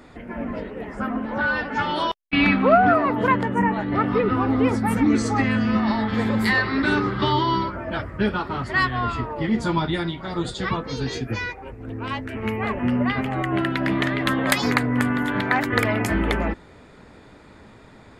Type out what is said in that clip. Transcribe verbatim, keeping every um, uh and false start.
Da, de data asta a reușit. Chiriță Mariani Carus, C patruzeci și doi.